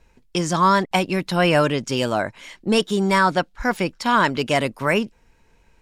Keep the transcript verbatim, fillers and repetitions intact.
is on at your Toyota dealer, making now the perfect time to get a great